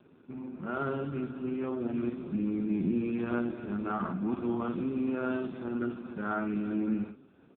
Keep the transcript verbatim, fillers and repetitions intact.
مالك يوم الدين إياك نعبد وإياك نستعين